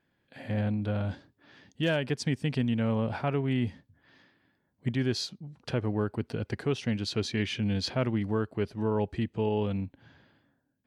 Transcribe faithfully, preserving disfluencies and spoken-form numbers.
And uh, yeah, it gets me thinking, you know, how do we, we do this type of work with the, at the Coast Range Association is how do we work with rural people and